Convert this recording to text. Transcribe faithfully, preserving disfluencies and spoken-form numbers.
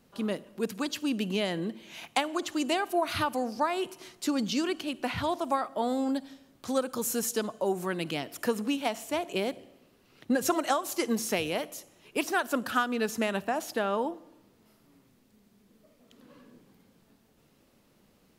document with which we begin, and which we therefore have a right to adjudicate the health of our own political system over and against, because we have said it. Someone else didn't say it. It's not some communist manifesto.